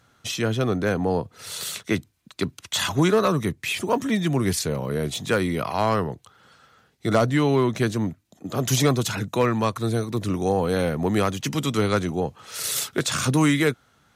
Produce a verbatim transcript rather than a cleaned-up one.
씨 하셨는데 뭐 이렇게, 이렇게 자고 일어나도 이렇게 피로가 풀리는지 모르겠어요. 예, 진짜 이게 아, 막 라디오 이렇게 좀 한 두 시간 더 잘 걸 막 그런 생각도 들고 예, 몸이 아주 찌뿌두두 해가지고 자도 이게